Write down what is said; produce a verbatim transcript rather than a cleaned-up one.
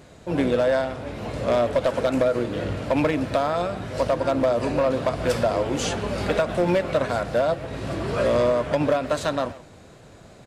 Di wilayah uh, Kota Pekanbaru ini, pemerintah Kota Pekanbaru melalui Pak Firdaus, kita komit terhadap uh, pemberantasan narkoba.